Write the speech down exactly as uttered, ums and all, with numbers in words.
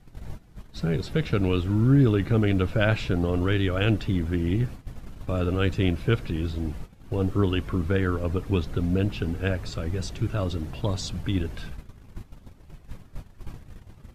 Science fiction was really coming into fashion on radio and T V by the nineteen fifties, and one early purveyor of it was Dimension X. I guess two thousand plus beat it.